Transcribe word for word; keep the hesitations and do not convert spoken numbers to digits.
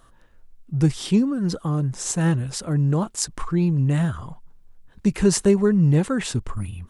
The humans on Sanus are not supreme now because they were never supreme.